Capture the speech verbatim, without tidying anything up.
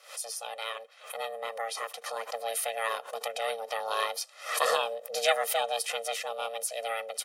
to slow down, and then the members have to collectively figure out what they're doing with their lives. Um, did you ever feel those transitional moments either in between